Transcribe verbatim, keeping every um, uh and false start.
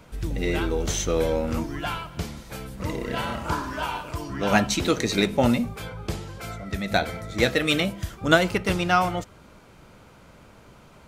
eh, los, um, eh, los ganchitos que se le pone son de metal. Entonces ya terminé. Una vez que he terminado, no